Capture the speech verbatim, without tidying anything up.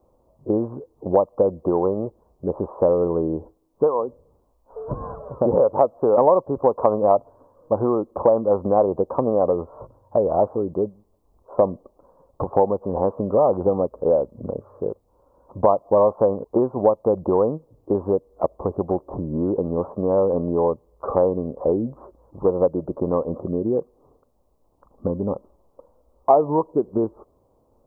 is what they're doing necessarily steroids? Yeah, that's it. A lot of people are coming out, who are claimed as natty, they're coming out as, hey, I actually did some performance-enhancing drugs. I'm like, yeah, no shit. But what I was saying is, what they're doing, is it applicable to you and your scenario and your training age, whether that be beginner or intermediate? Maybe not. I've looked at this